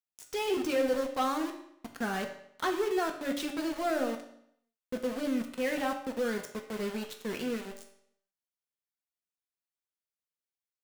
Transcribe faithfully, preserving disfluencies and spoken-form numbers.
"Stay, dear little Fawn," I cried. "I would not hurt you for the world." But the wind carried off the words before they reached her ears.